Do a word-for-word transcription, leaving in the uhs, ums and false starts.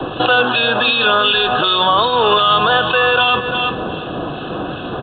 तकदीरां लिखवाऊंगा मैं तेरा